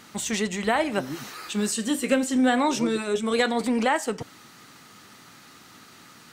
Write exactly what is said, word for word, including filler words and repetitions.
Au sujet du live, oui. Je me suis dit, c'est comme si maintenant je me, je me regarde dans une glace pour